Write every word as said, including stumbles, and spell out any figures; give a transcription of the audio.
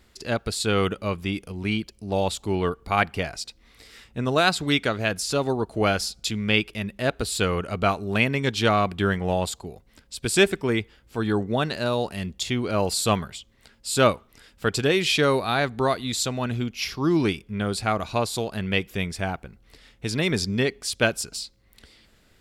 episode of the Elite Law Schooler podcast. In the last week, I've had several requests to make an episode about landing a job during law school, specifically for your one L and two L summers. So, for today's show, I have brought you someone who truly knows how to hustle and make things happen. His name is Nick Spetsis.